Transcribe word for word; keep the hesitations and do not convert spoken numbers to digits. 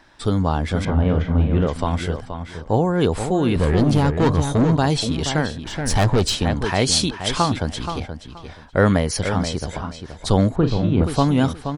村晚上是没有什么娱乐方式的，偶尔有富裕的人家过个红白喜事儿，才会请台戏唱上几天。而每次唱戏的话，总会吸引方圆